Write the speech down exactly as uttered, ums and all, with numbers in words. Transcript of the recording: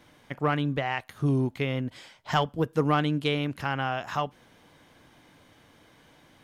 running back who can help with the running game, kind of help